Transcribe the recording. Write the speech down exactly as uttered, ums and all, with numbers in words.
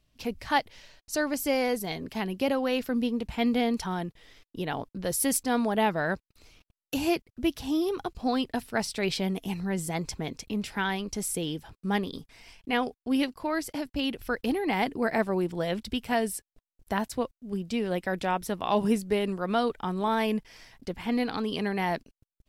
could cut services and kind of get away from being dependent on, you know, the system, whatever, it became a point of frustration and resentment in trying to save money. Now, we, of course, have paid for internet wherever we've lived because that's what we do. Like, our jobs have always been remote, online, dependent on the internet.